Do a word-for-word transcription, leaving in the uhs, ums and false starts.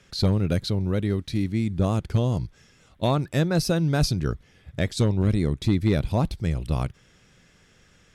X Zone at X Zone Radio T V dot com. On M S N Messenger, X Zone Radio T V at hotmail dot com.